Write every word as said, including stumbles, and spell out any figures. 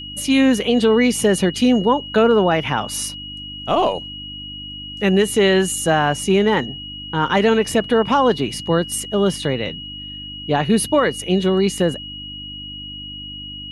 Hughes, Angel Reese says her team won't go to the White House. Oh. And this is uh, C N N. Uh, I don't accept her apology. Sports Illustrated. Yahoo Sports. Angel Reese says